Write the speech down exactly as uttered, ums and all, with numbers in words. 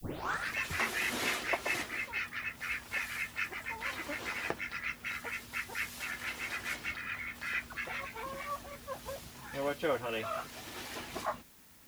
Yeah, watch out, honey.